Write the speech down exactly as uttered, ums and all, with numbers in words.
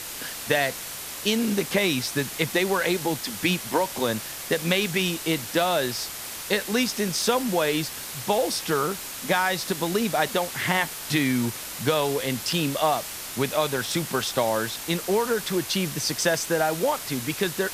that in the case that if they were able to beat Brooklyn, that maybe it does, at least in some ways, bolster guys to believe I don't have to go and team up with other superstars in order to achieve the success that I want to, because there